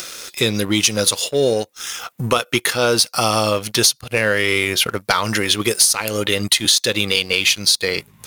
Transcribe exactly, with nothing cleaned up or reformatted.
in the region as a whole, but because of disciplinary sort of boundaries, we get siloed into studying a nation state.